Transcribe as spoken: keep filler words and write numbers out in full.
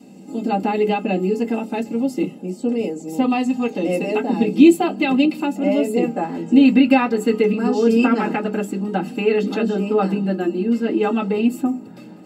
contratar, ligar para a Nilza que ela faz para você. Isso mesmo. Isso é o mais importante. É você verdade. Tá com preguiça, tem alguém que faça para é você. É verdade. Ni, obrigada por você ter vindo Imagina. Hoje. Está marcada para segunda-feira. A gente Imagina. Adiantou a vinda da Nilza e é uma bênção.